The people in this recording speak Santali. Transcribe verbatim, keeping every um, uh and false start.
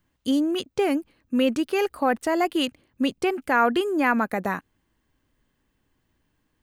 ᱤᱧ ᱢᱤᱫᱴᱟᱝ ᱢᱮᱰᱤᱠᱮᱞ ᱠᱷᱚᱨᱪᱟ ᱞᱟᱹᱜᱤᱫ ᱢᱤᱫᱴᱟᱝ ᱠᱟᱹᱣᱰᱤᱧ ᱧᱟᱢ ᱟᱠᱟᱫᱟ ᱾